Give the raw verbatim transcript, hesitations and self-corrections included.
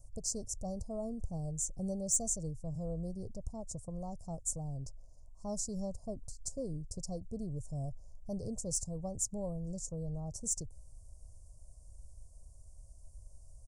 but she explained her own plans and the necessity for her immediate departure from Leichhardt's Land, how she had hoped, too, to take Biddy with her and interest her once more in literary and artistic.